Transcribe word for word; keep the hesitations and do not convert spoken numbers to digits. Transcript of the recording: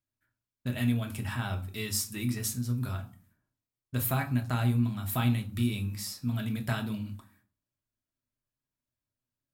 that anyone can have is the existence of God. The fact na tayo mga finite beings, mga limitadong